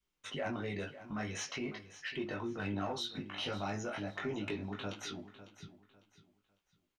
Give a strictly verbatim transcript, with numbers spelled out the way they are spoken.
Die Anrede Majestät steht darüber hinaus üblicherweise einer Königinmutter zu.